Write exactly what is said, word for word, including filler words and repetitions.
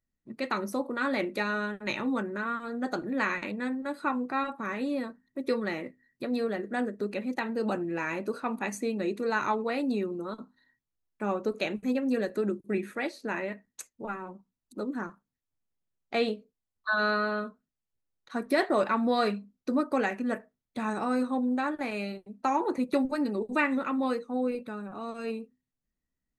cái tần số của nó làm cho não mình nó nó tỉnh lại, nó nó không có phải, nói chung là giống như là lúc đó là tôi cảm thấy tâm tôi bình lại, tôi không phải suy nghĩ, tôi lo âu quá nhiều nữa, rồi tôi cảm thấy giống như là tôi được refresh lại á. Wow, đúng thật. Ê, à, thôi chết rồi ông ơi, tôi mới coi lại cái lịch. Trời ơi, hôm đó là toán mà thi chung với người ngữ văn nữa ông ơi, thôi trời ơi.